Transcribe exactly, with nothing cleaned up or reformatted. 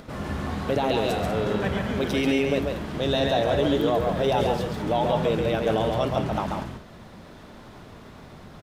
ไม่ได้เลยเมื่อกี้นี้ไม่ไม่แน่ใจว่าได้ยินหรือเปล่าพยายามจะร้องก็เป็นพยายามจะร้องท่อนต่ำๆ